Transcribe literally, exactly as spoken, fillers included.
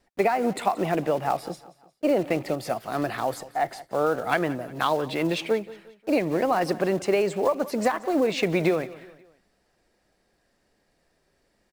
The guy who taught me how to build houses, he didn't think to himself, I'm a house expert or I'm in the knowledge industry. He didn't realize it, but in today's world, that's exactly what he should be doing.